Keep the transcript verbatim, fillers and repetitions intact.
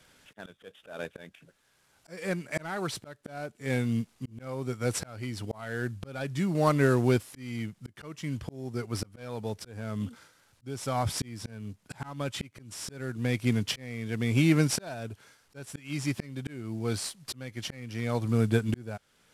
kind of fits that, I think. And and I respect that and know that that's how he's wired. But I do wonder with the, the coaching pool that was available to him this offseason, how much he considered making a change. I mean, he even said that's the easy thing to do was to make a change, and he ultimately didn't do that.